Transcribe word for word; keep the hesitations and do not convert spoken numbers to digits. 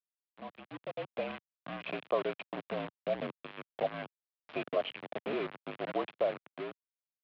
No vídeo também tem um restaurante americano, como vocês gostam de comer, vocês vão gostar, entendeu?